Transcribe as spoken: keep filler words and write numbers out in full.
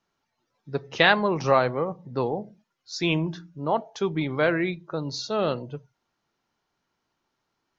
The camel-driver, though, seemed not to be very concerned.